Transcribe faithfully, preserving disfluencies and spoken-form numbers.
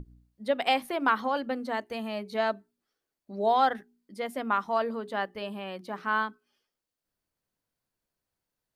जब ऐसे माहौल बन जाते हैं, जब वॉर जैसे माहौल हो जाते हैं, जहाँ